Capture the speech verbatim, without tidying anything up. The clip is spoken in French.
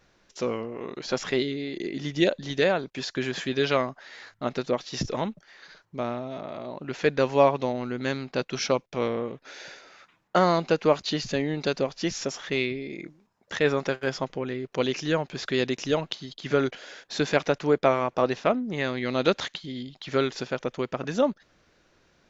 Ça, ça serait l'idéal, l'idéal, puisque je suis déjà un, un tattoo artiste homme. Bah, le fait d'avoir dans le même tattoo shop euh, un tattoo artiste et une tattoo artiste, ça serait très intéressant pour les, pour les clients, puisqu'il y a des clients qui, qui veulent se faire tatouer par, par des femmes, et euh, il y en a d'autres qui, qui veulent se faire tatouer par des hommes.